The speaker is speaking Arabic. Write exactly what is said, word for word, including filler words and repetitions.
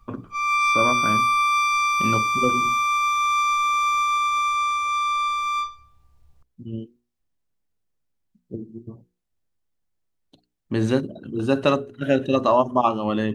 برضه الصراحة يعني إن الكورة دي- بالذات بالذات تلات آخر تلات أو أربع جولات.